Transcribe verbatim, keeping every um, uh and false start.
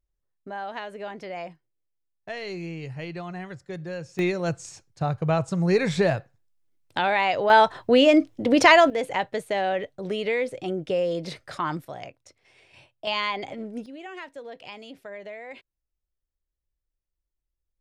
Mo, how's it going today? Hey, how you doing, Amber? It's good to see you. Let's talk about some leadership. All right. Well, we in, we titled this episode Leaders Engage Conflict. And we don't have to look any further